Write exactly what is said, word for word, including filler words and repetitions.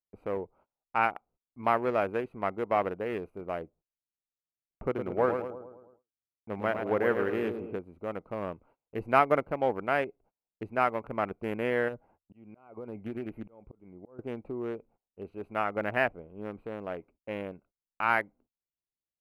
So I my realization, my good Bible today is to like put in the work, no matter whatever it is, because it's gonna come. It's not gonna come overnight. It's not gonna come out of thin air. You're not gonna get it if you don't put any work into it. It's just not gonna happen. You know what I'm saying? Like, and I